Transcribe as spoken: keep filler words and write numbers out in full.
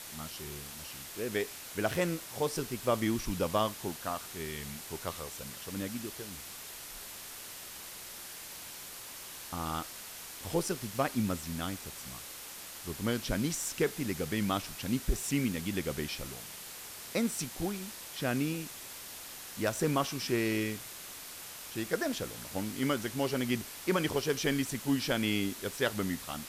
מה שיקרה, ו, ולכן חוסר תקווה וייאוש הוא דבר כל כך, כל כך הרסני. עכשיו אני אגיד יותר מזה. החוסר תקווה היא מזינה את עצמה. זאת אומרת שאני סקפטי לגבי משהו, כשאני פסימי נגיד לגבי שלום, אין סיכוי שאני יעשה משהו ש... שיקדם שלום, נכון? אם, זה כמו שאני אגיד, אם אני חושב שאין לי סיכוי שאני אצליח במבחן,